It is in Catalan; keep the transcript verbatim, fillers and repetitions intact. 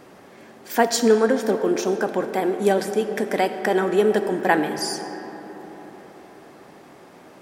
Faig números del consum que portem i els dic que crec que n'hauríem de comprar més.